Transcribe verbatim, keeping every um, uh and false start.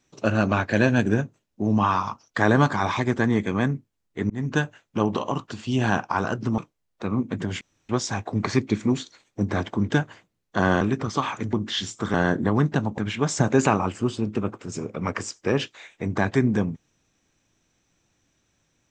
انا مع كلامك ده، ومع كلامك على حاجه تانية كمان، ان انت لو دقرت فيها على قد ما تمام، انت مش بس هتكون كسبت فلوس، انت هتكون انت آه لقيتها صح. انت كنتش استغ... لو انت ما انت مش بس هتزعل على الفلوس اللي انت ما كتز- ما كسبتهاش، انت هتندم